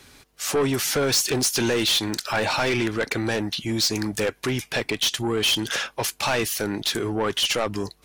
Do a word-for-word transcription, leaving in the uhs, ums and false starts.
For your first installation, I highly recommend using their pre-packaged version of Python to avoid trouble.